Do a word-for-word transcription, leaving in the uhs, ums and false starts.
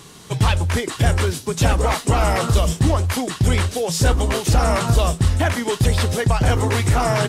A pipe of big peppers, but y'all rock rhymes. Uh, one, two, three, four, several times. Uh, heavy rotation played by every kind.